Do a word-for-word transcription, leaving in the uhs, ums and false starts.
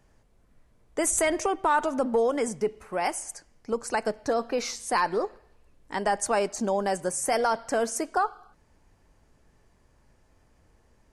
This central part of the bone is depressed. It looks like a Turkish saddle, and that's why it's known as the sella turcica.